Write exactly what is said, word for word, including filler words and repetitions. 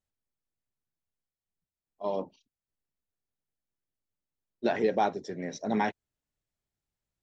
اه لا، هي بعدت الناس، انا معاك.